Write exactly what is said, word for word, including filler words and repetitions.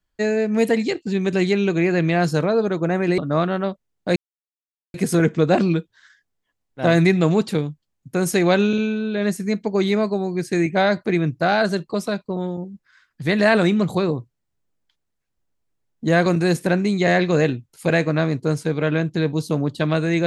eh, Metal Gear, pues si Metal Gear lo quería terminar hace rato, pero Konami le dijo, no, no, no, hay que sobreexplotarlo, está Claro. vendiendo mucho. Entonces igual en ese tiempo Kojima como que se dedicaba a experimentar, a hacer cosas como... Al final le da lo mismo el juego. Ya con Death Stranding ya es algo de él, fuera de Konami, entonces probablemente le puso mucha más dedicación